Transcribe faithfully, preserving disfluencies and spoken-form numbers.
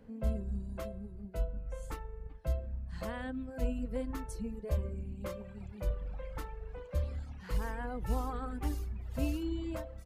news. I'm leaving today. I wanna be a